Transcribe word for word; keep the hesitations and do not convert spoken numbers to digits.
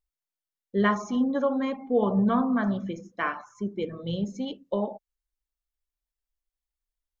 La sindrome può non manifestarsi per mesi o